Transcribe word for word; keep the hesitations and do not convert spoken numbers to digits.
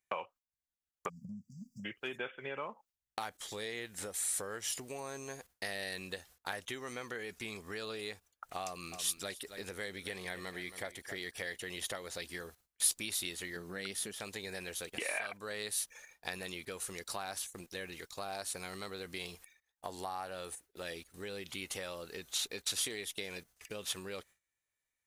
Oh. Have you played Destiny at all? I played the first one, and I do remember it being really, um, um like, like at the very beginning, I remember you have to create your character, and you start with, like, your species or your race or something, and then there's, like, a yeah. sub-race, and then you go from your class, from there to your class, and I remember there being a lot of, like, really detailed, it's, it's a serious game, it builds some real